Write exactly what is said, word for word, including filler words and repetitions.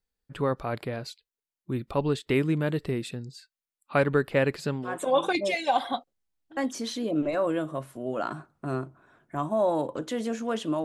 to our podcast. We publish daily meditations, Heidelberg Catechism. 怎么会这样？但其实也没有任何服务啦，嗯，然后这就是为什么